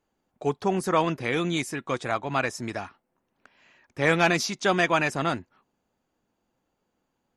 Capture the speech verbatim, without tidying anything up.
고통스러운 대응이 있을 것이라고 말했습니다. 대응하는 시점에 관해서는